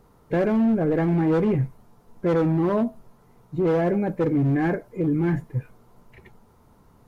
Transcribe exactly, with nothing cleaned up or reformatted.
Pasaron la gran mayoría, pero no llegaron a terminar el máster.